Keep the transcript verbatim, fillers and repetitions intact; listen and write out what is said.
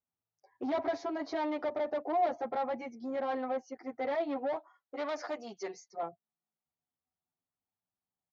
Я прошу начальника протокола сопроводить Генерального секретаря Его Превосходительство.